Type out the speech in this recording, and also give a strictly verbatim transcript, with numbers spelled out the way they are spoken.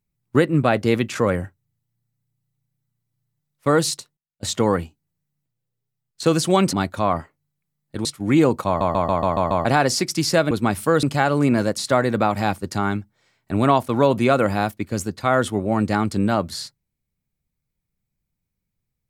Written by David Troyer. First, a story. So this one, my car. It was a real car. It had a sixty-seven. It was my first Catalina that started about half the time and went off the road the other half because the tires were worn down to nubs.